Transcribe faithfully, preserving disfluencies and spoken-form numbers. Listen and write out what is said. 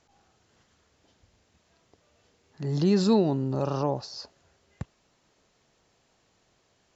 лизун рос